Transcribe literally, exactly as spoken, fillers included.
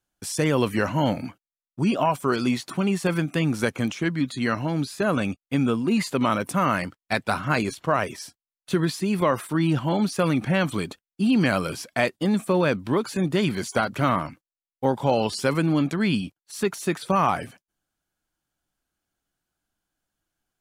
Sale of your home. We offer at least twenty-seven things that contribute to your home selling in the least amount of time at the highest price. To receive our free home selling pamphlet, email us at info at brooks and davis dot com or call seven one three, six six five,